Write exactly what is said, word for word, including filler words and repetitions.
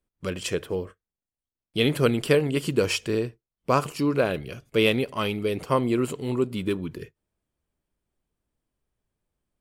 ولی چطور؟ یعنی تونی کرن یکی داشته، وقت جور در میاد و یعنی آین ونتام یه روز اون رو دیده بوده.